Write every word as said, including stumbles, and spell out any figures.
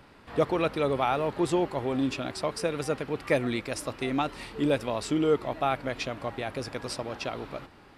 Gyakorlatilag a vállalkozók, ahol nincsenek szakszervezetek, ott kerülik ezt a témát, illetve a szülők, apák meg sem kapják ezeket a szabadságokat.